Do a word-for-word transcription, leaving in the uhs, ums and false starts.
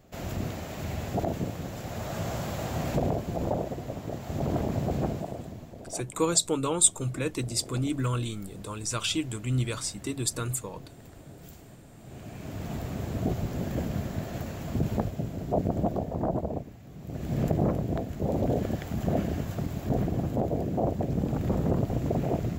Cette correspondance complète est disponible en ligne dans les archives de l'université de Stanford.